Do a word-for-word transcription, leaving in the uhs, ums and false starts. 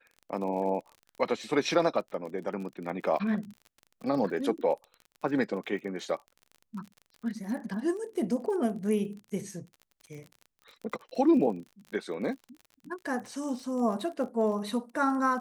あのー、私それ知らなかったので、ダルムって何か。はい。なので、ちょっと初めての経験でした。あ、マジでダダルムってどこの部位ですっけ？なんかホルモンですよね。なんかそうそう、ちょっとこう食感が